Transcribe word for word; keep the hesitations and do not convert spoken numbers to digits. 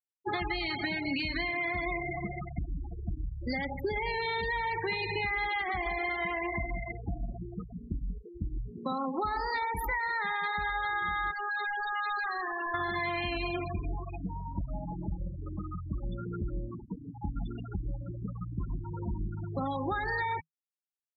If been given, let's live like we can. For one last time. For one last